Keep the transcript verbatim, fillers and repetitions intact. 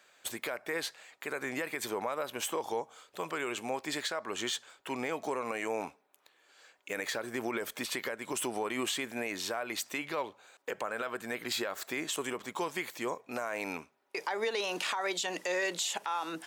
τεστ κατά τη διάρκεια της εβδομάδας με στόχο τον περιορισμό της εξάπλωσης του νέου κορονοϊού. Η ανεξάρτητη βουλευτής και κατοίκος του Βορείου Σίδνεϊ, Ζάλι Στίγκελ, επανέλαβε την έκκληση αυτή στο τηλεοπτικό δίκτυο Nine. I really encourage and urge um,